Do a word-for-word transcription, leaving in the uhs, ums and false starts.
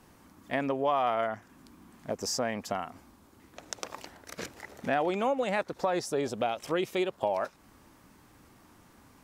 and the wire at the same time. Now we normally have to place these about three feet apart.